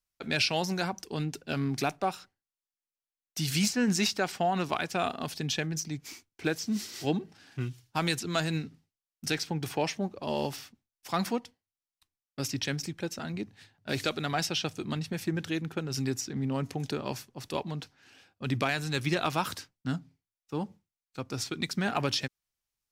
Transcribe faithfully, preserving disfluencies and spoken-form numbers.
mehr Chancen gehabt und ähm, Gladbach, die wieseln sich da vorne weiter auf den Champions League Plätzen rum, hm. haben jetzt immerhin sechs Punkte Vorsprung auf Frankfurt, was die Champions League Plätze angeht. Ich glaube, in der Meisterschaft wird man nicht mehr viel mitreden können. Das sind jetzt irgendwie neun Punkte auf, auf Dortmund. Und die Bayern sind ja wieder erwacht. Ne? So, ich glaube, das wird nichts mehr. Aber Champions